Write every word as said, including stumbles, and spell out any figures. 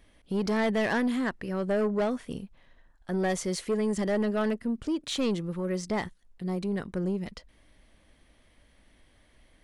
He died there unhappy, although wealthy, unless his feelings had undergone a complete change before his death, and I do not believe it.